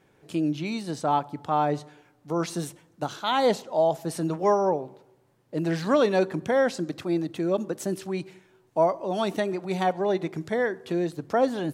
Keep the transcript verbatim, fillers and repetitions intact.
King Jesus occupies versus the highest office in the world. And there's really no comparison between the two of them, but since we are, the only thing that we have really to compare it to is the presidency